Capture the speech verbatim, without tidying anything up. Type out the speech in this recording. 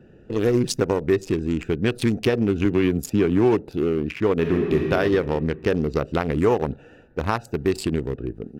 Reis war bisschen sich mir zu kennen übrigens hier Jod, ich ja nicht im Detail, aber wir kennen seit lange Jahren. Du hast ein bisschen übertrieben.